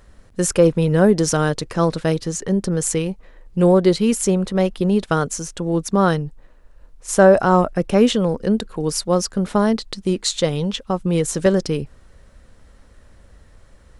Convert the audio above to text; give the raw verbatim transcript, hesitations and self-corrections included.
This gave me no desire to cultivate his intimacy, nor did he seem to make any advances towards mine, so our occasional intercourse was confined to the exchange of mere civility.